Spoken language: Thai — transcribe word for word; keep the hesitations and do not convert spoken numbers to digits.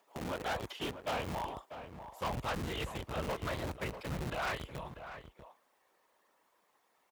ผมก็ได้คิดได้หมอสองพันยี่สิบแล้วรถไม่ยังติดกันได้